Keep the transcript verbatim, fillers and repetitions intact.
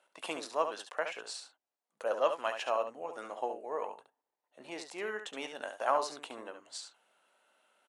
The king's love is precious, but I love my child more than the whole world, and he is dearer to me than a thousand kingdoms."